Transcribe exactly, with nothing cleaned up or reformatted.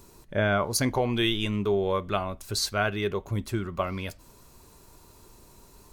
Eh, och sen kom det ju in då bland annat för Sverige då konjunkturbarometern